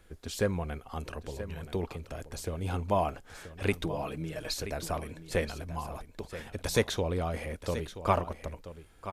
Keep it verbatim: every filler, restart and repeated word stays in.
semmoinen antropologinen tulkinta, että se on ihan vaan rituaali mielessä tämän salin seinälle maalattu, että seksuaaliaiheet oli karkottanut